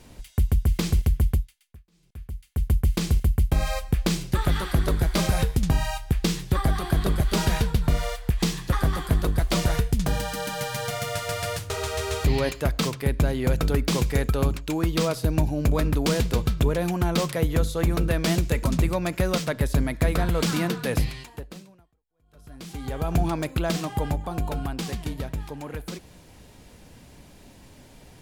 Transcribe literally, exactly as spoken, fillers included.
Tú estás coqueta, yo estoy coqueto. Tú y yo hacemos un buen dueto. Tú eres una loca y yo soy un demente. Contigo me quedo hasta que se me caigan los dientes. Te tengo una propuesta sencilla. Vamos a mezclarnos como pan con mantequilla, como refri.